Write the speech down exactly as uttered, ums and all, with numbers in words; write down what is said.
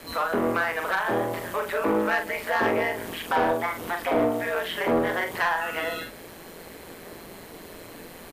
Folg meinem Rat und tu, was ich sage. Spar etwas Geld für schlimmere Tage.